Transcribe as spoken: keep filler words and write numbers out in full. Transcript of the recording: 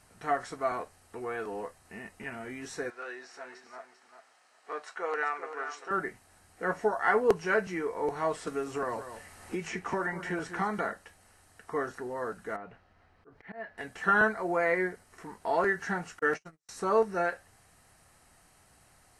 talks about the way the Lord, you know, you say these things. Let's go down to verse thirty. Therefore I will judge you, O house of Israel, each according to his conduct, declares the Lord God. Repent and turn away from all your transgressions, so that